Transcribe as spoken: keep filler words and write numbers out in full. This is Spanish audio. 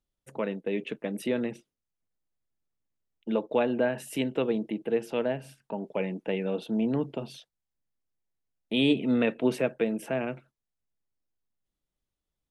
cuarenta y ocho canciones, lo cual da ciento veintitrés horas con cuarenta y dos minutos. Y me puse a pensar